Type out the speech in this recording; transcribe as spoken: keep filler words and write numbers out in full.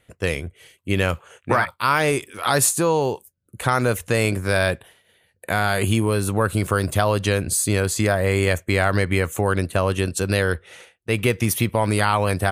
thing, you know. Now, right. I I still kind of think that uh, he was working for intelligence, you know, C I A, F B I, or maybe a foreign intelligence, and they're they get these people on the island to